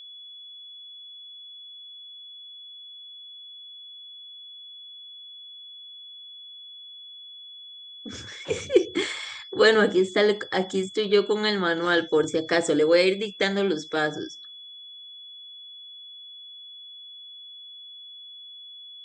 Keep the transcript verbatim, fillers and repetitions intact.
Bueno, aquí está, el- aquí estoy yo con el manual, por si acaso. Le voy a ir dictando los pasos.